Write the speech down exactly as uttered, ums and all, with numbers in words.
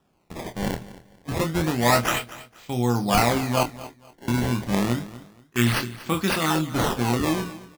Something to watch for WoW is focus on the story